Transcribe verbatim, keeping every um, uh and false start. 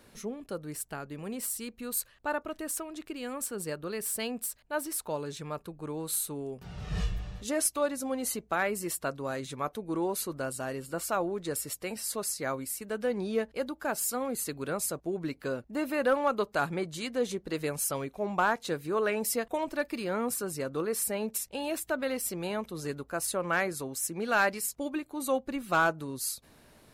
Junta do Estado e municípios para a proteção de crianças e adolescentes nas escolas de Mato Grosso. Gestores municipais e estaduais de Mato Grosso, das áreas da saúde, assistência social e cidadania, educação e segurança pública, deverão adotar medidas de prevenção e combate à violência contra crianças e adolescentes em estabelecimentos educacionais ou similares, públicos ou privados.